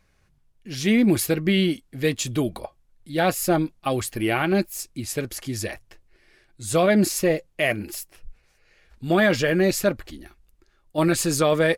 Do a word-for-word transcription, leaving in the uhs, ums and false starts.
Živim u Srbiji već dugo. Ja sam Austrijanac i srpski zet. Zovem se Ernst. Moja žena je Srpkinja. Ona se zove